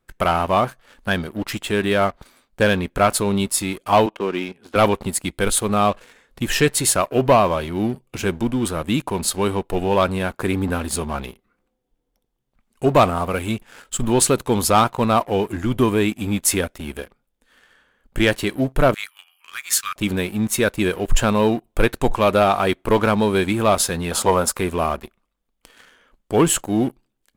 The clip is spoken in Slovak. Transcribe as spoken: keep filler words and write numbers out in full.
v právach, najmä učitelia, terénni pracovníci, autori, zdravotnícky personál, tí všetci sa obávajú, že budú za výkon svojho povolania kriminalizovaní. Oba návrhy sú dôsledkom zákona o ľudovej iniciatíve. Prijatie úpravy o legislatívnej iniciatíve občanov predpokladá aj programové vyhlásenie slovenskej vlády. Poľsku